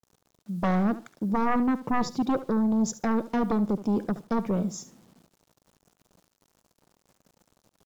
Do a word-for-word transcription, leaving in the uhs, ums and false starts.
but there are no CloudStudio owners or identity of address.